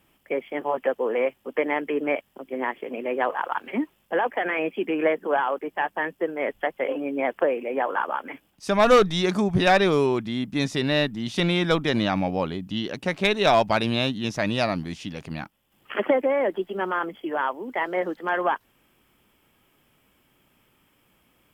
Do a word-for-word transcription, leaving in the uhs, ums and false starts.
ကဲရှင်းဖို့အတွက်ကိုလည်းဟိုသင်တန်းပေးမဲ့ပညာရှင်တွေလည်းရောက်လာပါမယ်ဘယ်လောက်ခံနိုင်ရင်ရှိသေးလဲဆိုတာကိုတခြားဆန်းစစ်မဲ့ special engineer အဖွဲ့တွေလည်းရောက်လာပါမယ်ဆရာမတို့ဒီအခုဖရားတွေကိုဒီပြင်ဆင်တဲ့ဒီရှင်းလေးလုပ်တဲ့နေရာမှာပေါ့လေဒီအခက်ခဲတွေရောဗားတွေများရင်ဆိုင်နေရတာမျိုးရှိလဲခင်ဗျအခက်ခဲကြီးကြီးမားမားမရှိပါဘူးဒါပေမဲ့ဟိုကျမတို့က